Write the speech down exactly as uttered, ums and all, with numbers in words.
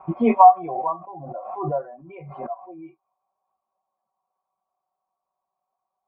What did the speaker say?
地方有关部门的负责人列举了会议